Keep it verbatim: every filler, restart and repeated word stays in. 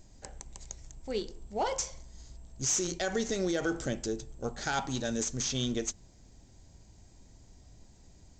Wait, what? You see, everything we ever printed or copied on this machine gets